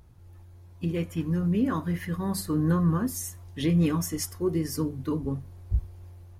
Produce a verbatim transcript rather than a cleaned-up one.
Il a été nommé en référence aux Nomos, génies ancestraux des eaux Dogon.